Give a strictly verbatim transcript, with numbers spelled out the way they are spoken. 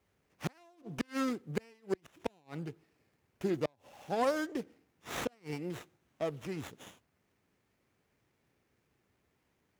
How do they respond to the hard sayings of Jesus?